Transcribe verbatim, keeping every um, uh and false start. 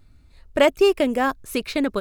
ప్రత్యేకంగా శిక్షణ పొందిన